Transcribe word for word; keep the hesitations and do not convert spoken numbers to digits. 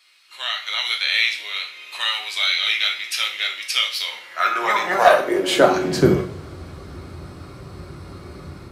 Crying, because I was at the age where crying was like, oh, you gotta be tough, you gotta be tough, so I knew I didn't cry. You had to be in shock, too.